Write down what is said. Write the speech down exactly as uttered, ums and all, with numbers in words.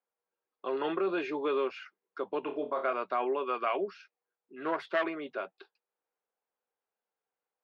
El nombre de jugadors que pot ocupar cada taula de daus no està limitat.